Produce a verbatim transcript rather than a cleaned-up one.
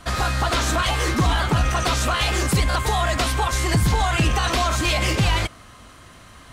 Под подошвой, город под подошвой, светофоры, госпошлины, сборы и таможни.